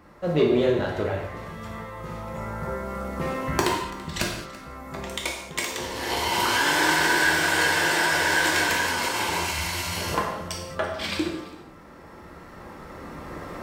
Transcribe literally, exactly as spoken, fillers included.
De miel natural.